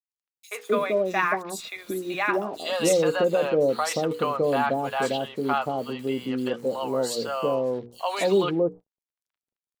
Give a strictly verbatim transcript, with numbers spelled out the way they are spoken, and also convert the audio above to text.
It's going, going back, back to Seattle. Yeah, they yeah, said that, that the, the price of going, going back, back would actually, actually probably be a bit lower. lower. So, so always, always look, look